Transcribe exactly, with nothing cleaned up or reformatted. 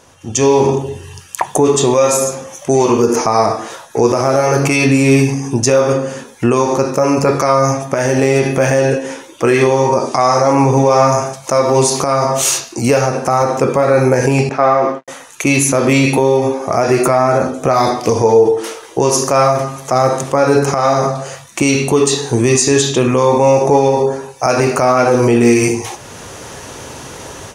जो कुछ वर्ष पूर्व था। उदाहरण के लिए, जब लोकतंत्र का पहले पहल प्रयोग आरंभ हुआ तब उसका यह तात्पर्य नहीं था कि सभी को अधिकार प्राप्त हो। उसका तात्पर्य था कि कुछ विशिष्ट लोगों को अधिकार मिले।